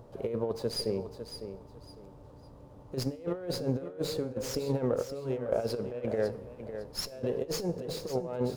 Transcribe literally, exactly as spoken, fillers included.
able to see. His neighbors and those who had seen him earlier as a beggar said, "Isn't this the one